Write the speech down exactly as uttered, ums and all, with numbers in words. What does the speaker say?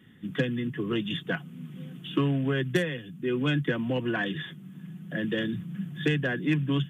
intending to register. So we're there. They went and mobilized and then said that if those